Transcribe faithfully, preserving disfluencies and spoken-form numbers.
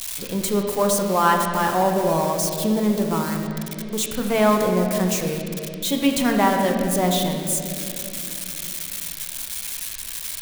into a course of life by all the laws, human and divine, which prevailed in their country, should be turned out of their possessions,